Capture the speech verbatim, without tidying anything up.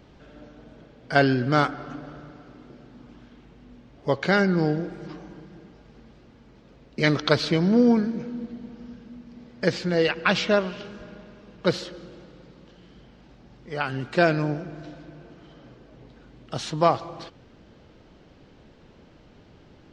الماء. وكانوا ينقسمون اثني عشر قسم، يعني كانوا أسباط.